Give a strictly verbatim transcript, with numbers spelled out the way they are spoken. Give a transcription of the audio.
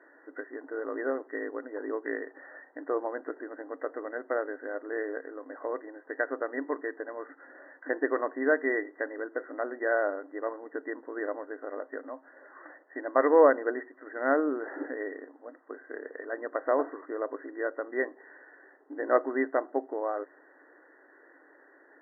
el presidente del Oviedo, que bueno, ya digo que en todo momento estuvimos en contacto con él para desearle lo mejor, y en este caso también porque tenemos gente conocida que, que a nivel personal ya llevamos mucho tiempo, digamos, de esa relación, ¿no? Sin embargo, a nivel institucional, eh, bueno, pues eh, el año pasado surgió la posibilidad también de no acudir tampoco al